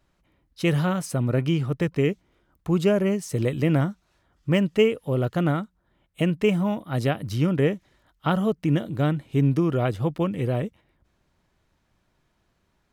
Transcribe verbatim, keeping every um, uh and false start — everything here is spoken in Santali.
ᱪᱮᱨᱦᱟ ᱥᱟᱢᱨᱟᱜᱽᱜᱤ ᱦᱚᱛᱮᱛᱮ ᱯᱩᱡᱟᱹ ᱨᱮ ᱥᱮᱞᱮᱫ ᱞᱮᱱᱟ ᱢᱮᱱᱛᱮ ᱚᱞ ᱟᱠᱟᱱᱟ, ᱮᱱᱛᱮᱦᱚᱸ ᱟᱡᱟᱜ ᱡᱤᱭᱚᱱ ᱨᱮ ᱟᱨᱦᱚᱸ ᱛᱤᱱᱟᱹᱜ ᱜᱟᱱ ᱦᱤᱱᱫᱩ ᱨᱟᱡᱽ ᱦᱚᱯᱚᱱ ᱮᱨᱟᱭ